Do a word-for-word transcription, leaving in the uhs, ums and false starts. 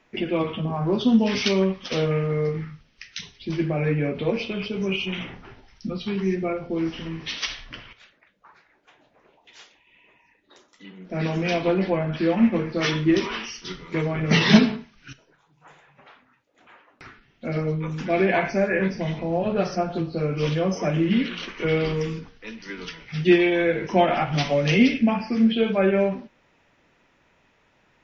کتابتون حواسون باشه، چیزی برای یادداشت داشته باشین، نوت بگیرید برای خودتون. در نامه اول قرنتیان کتاب یک به ما برای اکثر انسان‌ها در سطح دنیا صلیب یه کار احمقانه‌ای محسوب میشه و یا